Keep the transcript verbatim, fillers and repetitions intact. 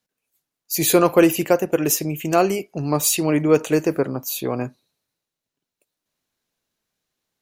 Si sono qualificate per le semifinali un massimo di due atlete per nazione.